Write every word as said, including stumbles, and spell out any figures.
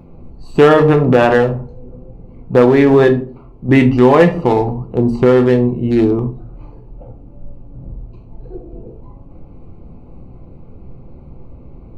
serve Him better, that we would be joyful in serving You.